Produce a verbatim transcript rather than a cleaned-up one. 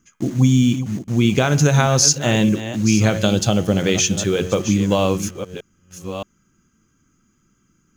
we we got into the house and we have done a ton of renovation to it, but we love